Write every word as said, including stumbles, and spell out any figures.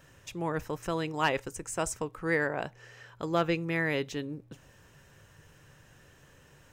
more fulfilling life, a successful career, a, a loving marriage, and